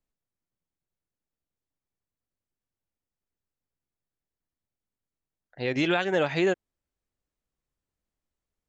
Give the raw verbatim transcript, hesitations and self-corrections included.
هي دي اللجنة الوحيدة.